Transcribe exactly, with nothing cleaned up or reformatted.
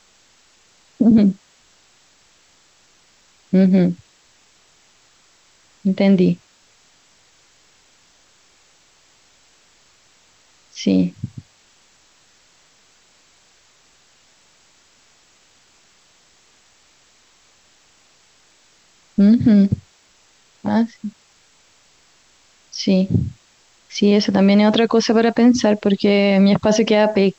Ujú, ujú, entendí. Sí. Ujú. Ah, sí. Sí, eso también es otra cosa para pensar, porque mi espacio queda